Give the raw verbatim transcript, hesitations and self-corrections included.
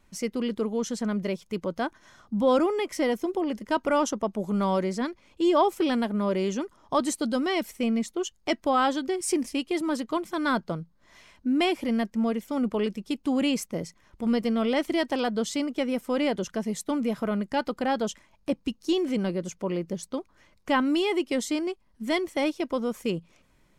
ή του λειτουργούσε σαν να μην τρέχει τίποτα, μπορούν να εξαιρεθούν πολιτικά πρόσωπα που γνώριζαν ή όφυλαν να γνωρίζουν ότι στον τομέα ευθύνης τους εποάζονται συνθήκες μαζικών θανάτων. Μέχρι να τιμωρηθούν οι πολιτικοί τουρίστες που με την ολέθρια ταλαντοσύνη και αδιαφορία τους καθιστούν διαχρονικά το κράτος επικίνδυνο για τους πολίτες του, καμία δικαιοσύνη δεν θα έχει αποδοθεί.